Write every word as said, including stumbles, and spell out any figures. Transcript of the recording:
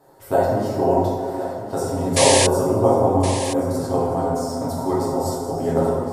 vielleicht nicht lohnt, dass ich mich ins Auto setze, rüberkomme. Ich glaube, es ist mal ganz, ganz cool, das auszuprobieren.